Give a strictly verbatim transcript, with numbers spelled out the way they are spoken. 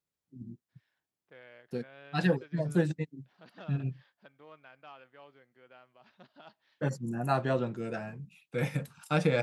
嗯，对，可对，而且我能这就是现在最近嗯，很多南大的标准歌单吧。确实南大标准歌单，对，而且